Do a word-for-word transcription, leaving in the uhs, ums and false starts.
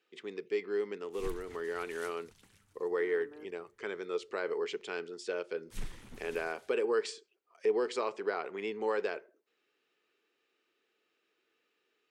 between the big room and the little room where you're on your own, or where you're, you know, kind of in those private worship times and stuff. And, and, uh, but it works, it works all throughout. And we need more of that.